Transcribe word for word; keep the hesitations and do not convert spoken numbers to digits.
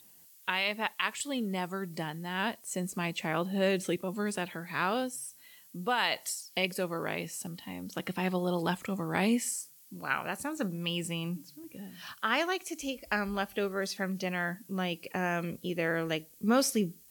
I have actually never done that since my childhood sleepovers at her house, but eggs over rice sometimes. Like if I have a little leftover rice. Wow, that sounds amazing. It's really good. I like to take um, leftovers from dinner, like um, either like mostly